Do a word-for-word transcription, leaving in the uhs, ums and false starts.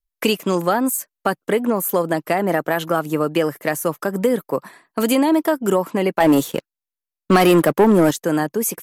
— крикнул Ванс, подпрыгнул, словно камера прожгла в его белых кроссовках дырку. В динамиках грохнули помехи. Маринка помнила, что на тусик